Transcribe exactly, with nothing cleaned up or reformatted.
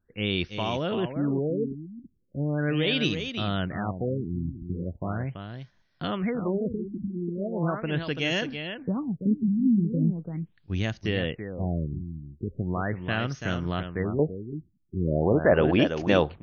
a follow, a follow if you will, and a rating, rating on Apple and Spotify. Um, hey, Bo, oh, helping, helping us again. again. Yeah, thank you again. We have to, we have to um, get some live, some sound, live sound from Las Vegas. Yeah, what is that, a week? That, a week? No,